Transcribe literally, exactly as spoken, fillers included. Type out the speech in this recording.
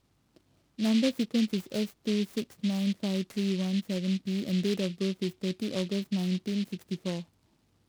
Number sequence is S two six nine five three one seven P and date of birth is thirty August nineteen sixty-four.